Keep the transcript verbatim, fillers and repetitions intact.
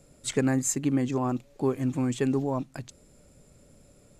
करना, जिससे कि मैं जो आपको इन्फॉर्मेशन दूँ वो आप